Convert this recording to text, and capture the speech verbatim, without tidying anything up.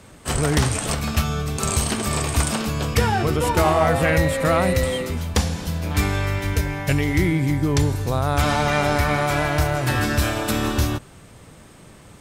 with the stars and stripes and the eagle flies.